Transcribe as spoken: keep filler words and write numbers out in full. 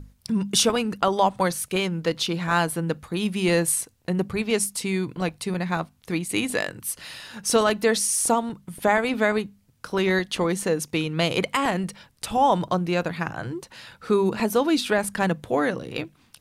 showing a lot more skin that she has in the previous in the previous two like two and a half three seasons. So like there's some very very clear choices being made. And Tom, on the other hand, who has always dressed kind of poorly,